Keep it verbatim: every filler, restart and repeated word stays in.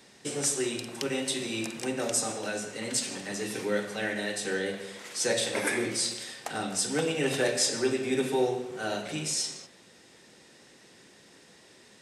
Seamlessly put into the wind ensemble as an instrument, as if it were a clarinet or a section of flutes. Um, some really neat effects, a really beautiful uh, piece.